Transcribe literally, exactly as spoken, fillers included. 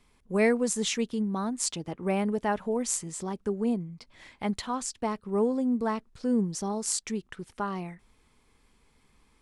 Where was the shrieking monster that ran without horses like the wind, and tossed back rolling black plumes all streaked with fire?